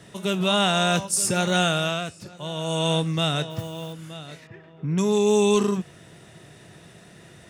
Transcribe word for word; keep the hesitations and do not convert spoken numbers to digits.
عاقبت سرت آمد نور